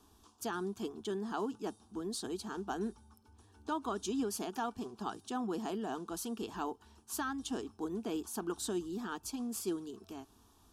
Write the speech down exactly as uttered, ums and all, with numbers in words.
暫停進口日本水產品。多個主要社交平台將會喺兩個星期後刪除本地十六歲以下青少年嘅